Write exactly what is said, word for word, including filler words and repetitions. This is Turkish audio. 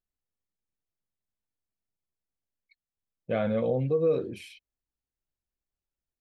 Yani onda da ş-